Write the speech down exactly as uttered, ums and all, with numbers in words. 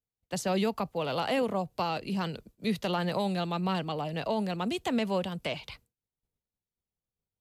että se on joka puolella Eurooppaa ihan yhtälainen ongelma, maailmanlaajuinen ongelma. Mitä me voidaan tehdä?